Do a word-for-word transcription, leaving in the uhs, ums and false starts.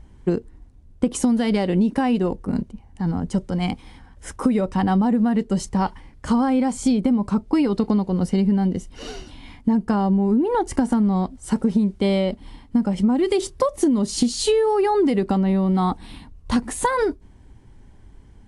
る的存在である二階堂くんってあのちょっとねふくよかな丸々とした可愛らしいでもかっこいい男の子のセリフなんです。なんかもう海野千佳さんの作品ってなんかまるで一つの詩集を読んでるかのようなたくさん